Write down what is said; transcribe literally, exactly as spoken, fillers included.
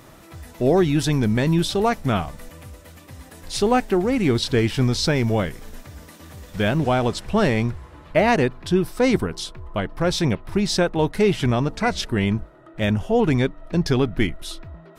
or using the menu select knob. Select a radio station the same way. Then, while it's playing, add it to Favorites by pressing a preset location on the touchscreen and holding it until it beeps.